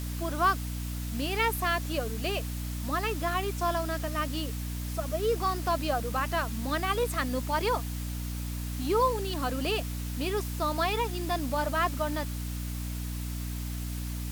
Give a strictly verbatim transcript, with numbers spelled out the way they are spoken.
पूर्वक मेरा साथीहरूले मलाई गाडी चलाउनका लागि सबै गन्तव्यहरूबाट मनाली छान्नु पर्यो? यो उनीहरूले मेरो समय र इन्धन बर्बाद गर्न